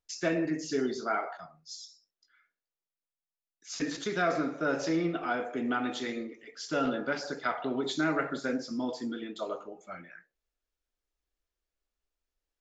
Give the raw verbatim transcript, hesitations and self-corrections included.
extended series of outcomes. Since two thousand thirteen, I've been managing external investor capital, which now represents a multi-million dollar portfolio.